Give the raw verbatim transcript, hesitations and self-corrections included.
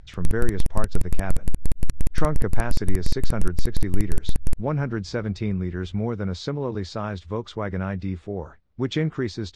from various parts of the cabin. Trunk capacity is six hundred sixty liters, one hundred seventeen liters more than a similarly sized Volkswagen I D four, which increases